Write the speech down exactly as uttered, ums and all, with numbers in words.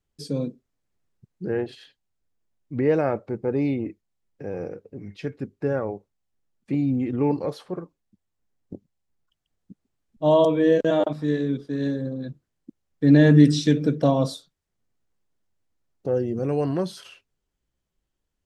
سؤال. ماشي. بيلعب في فريق آه التيشيرت بتاعه فيه لون اصفر. اه بيلعب في في في نادي التيشيرت بتاعه اصفر. طيب هل هو النصر؟